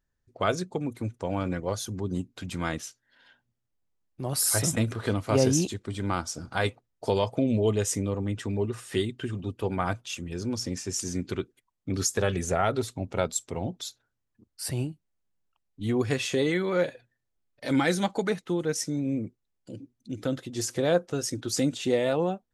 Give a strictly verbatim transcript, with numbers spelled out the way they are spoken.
Quase como que um pão é um negócio bonito demais. Faz Nossa. tempo que eu não E faço esse aí, tipo de massa. Aí coloco um molho assim, normalmente um molho feito do tomate mesmo, sem ser esses intru- industrializados, comprados prontos. sim. E o recheio é, é mais uma cobertura, assim, um, um tanto que discreta, assim, tu sente ela.